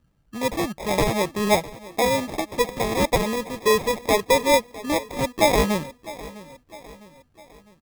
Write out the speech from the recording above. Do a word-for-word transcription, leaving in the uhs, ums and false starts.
मुझे जलन होती है और उनसे छुटकारा पाने की कोशिश करते हुए मैं थक गया हूँ।